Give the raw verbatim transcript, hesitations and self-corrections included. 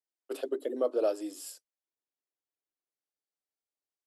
بتحب كريم عبد العزيز.